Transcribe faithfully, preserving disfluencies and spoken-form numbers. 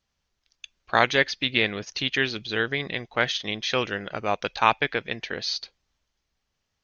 Projects begin with teachers observing and questioning children about the topic of interest.